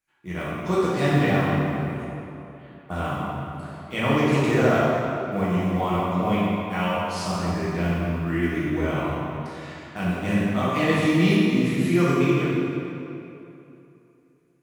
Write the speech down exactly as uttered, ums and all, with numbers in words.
You know, put the pen down, um, and only pick it up when you wanna point out something they've done really well. And and, uh, and if you need if you feel the need to